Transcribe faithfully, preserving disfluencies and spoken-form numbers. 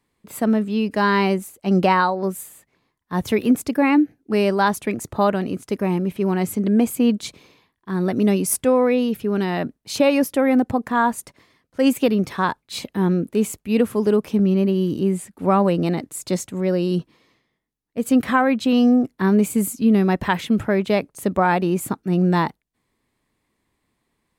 some of you guys and gals uh, through Instagram. We're Last Drinks Pod on Instagram. If you want to send a message, uh, let me know your story. If you want to share your story on the podcast, please get in touch. Um, this beautiful little community is growing, and it's just really, it's encouraging. Um, this is, you know, my passion project. Sobriety is something that